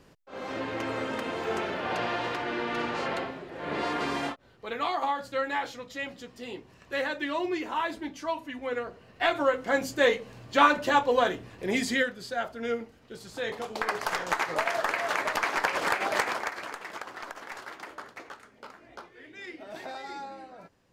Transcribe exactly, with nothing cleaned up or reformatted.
But in our hearts, they're a national championship team. They had the only Heisman Trophy winner ever at Penn State, John Cappelletti. And he's here this afternoon just to say a couple words.